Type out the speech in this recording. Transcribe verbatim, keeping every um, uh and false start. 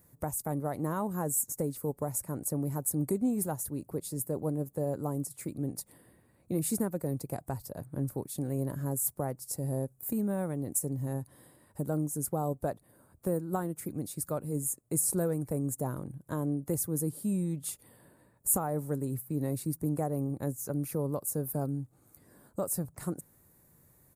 best friend right now has stage four breast cancer, and we had some good news last week, which is that one of the lines of treatment, you know, she's never going to get better, unfortunately, and it has spread to her femur and it's in her, her lungs as well. But the line of treatment she's got is, is slowing things down. And this was a huge sigh of relief. You know, she's been getting, as I'm sure lots of um, lots of cancer